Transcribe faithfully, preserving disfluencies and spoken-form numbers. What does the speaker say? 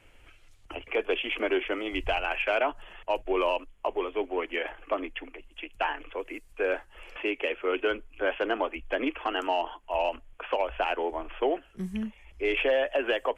egy kedves ismerősöm invitálására, abból, a, abból az okból, hogy tanítsunk egy kicsit táncot itt Székelyföldön, persze nem az ittenit, hanem a, a szalszáról van szó, uh-huh. és ezzel kapcsolatban